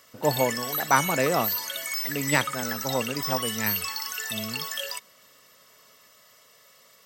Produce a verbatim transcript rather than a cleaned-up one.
Cô hồn nó cũng đã bám vào đấy rồi, mình nhặt là, là cô hồn nó đi theo về nhà. Ừ.